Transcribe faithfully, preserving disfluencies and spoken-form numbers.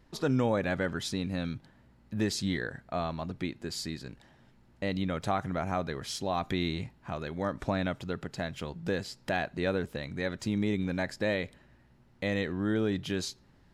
most annoyed I've ever seen him this year um, on the beat this season. And, you know, talking about how they were sloppy, how they weren't playing up to their potential, this, that, the other thing. They have a team meeting the next day, and it really just